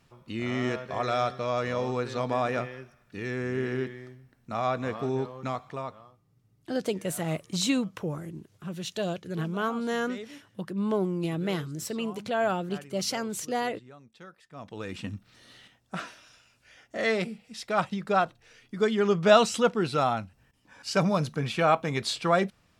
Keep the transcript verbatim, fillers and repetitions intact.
Jut alata jo samaya. Jut nane kok naklak. Och då tänkte jag så här, YouPorn har förstört den här mannen och många män som inte klarar av riktiga känslor. Hey, Scott, you got you got your LaBelle slippers on. Someone's been shopping at Stripe.